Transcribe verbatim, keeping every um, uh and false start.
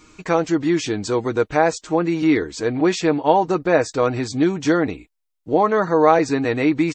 contributions over the past twenty years and wish him all the best on his new journey. Warner Horizon and A B